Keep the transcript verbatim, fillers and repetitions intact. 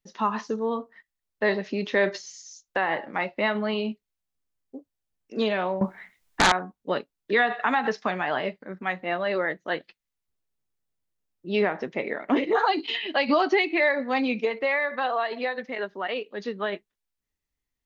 as possible. There's a few trips that my family, you know, have like you're at, I'm at this point in my life with my family where it's like you have to pay your own way. like like we'll take care of when you get there, but like you have to pay the flight, which is like